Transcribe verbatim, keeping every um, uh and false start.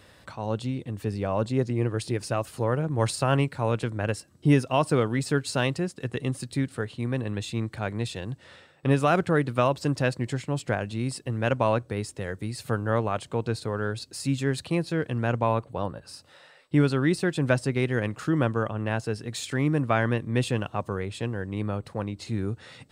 Ecology and Physiology at the University of South Florida, Morsani College of Medicine. He is also a research scientist at the Institute for Human and Machine Cognition, and his laboratory develops and tests nutritional strategies and metabolic-based therapies for neurological disorders, seizures, cancer, and metabolic wellness. He was a research investigator and crew member on NASA's Extreme Environment Mission Operation, or NEMO twenty-two,